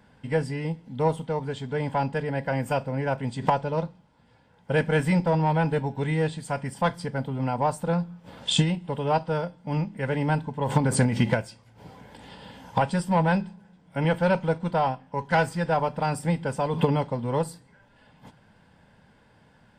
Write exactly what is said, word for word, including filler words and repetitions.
Ghezi, două sute optzeci și doi Infanterie Mecanizată Unirea Principatelor, reprezintă un moment de bucurie și satisfacție pentru dumneavoastră și, totodată, un eveniment cu profundă semnificație. Acest moment îmi oferă plăcuta ocazie de a vă transmite salutul meu călduros